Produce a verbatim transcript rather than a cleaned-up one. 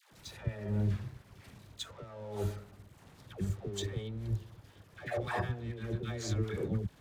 ten, twelve, fourteen. Make my hand in the nails a bit more